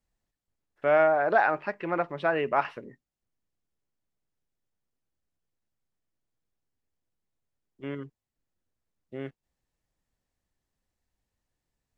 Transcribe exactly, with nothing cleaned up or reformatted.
فلا، انا اتحكم انا في مشاعري يبقى احسن يعني. امم. امم.